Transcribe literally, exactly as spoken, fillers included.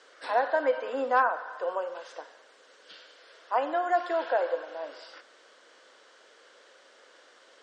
改めていいなって思いました。愛の浦教会でもないし、